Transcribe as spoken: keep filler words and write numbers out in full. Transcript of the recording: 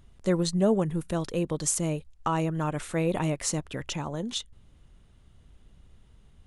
There was no one who felt able to say, "I am not afraid, I accept your challenge."